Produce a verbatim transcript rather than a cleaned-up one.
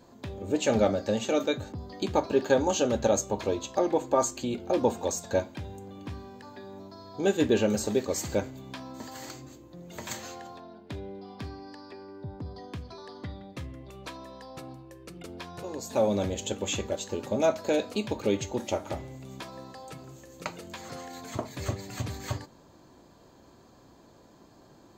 Wyciągamy ten środek i paprykę możemy teraz pokroić albo w paski, albo w kostkę. My wybierzemy sobie kostkę. Zostało nam jeszcze posiekać tylko natkę i pokroić kurczaka.